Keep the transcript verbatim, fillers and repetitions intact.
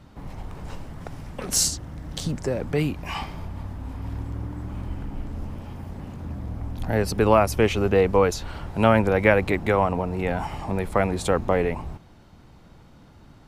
Let's keep that bait. All right, this will be the last fish of the day, boys. Knowing that I got to get going when the uh, when they finally start biting.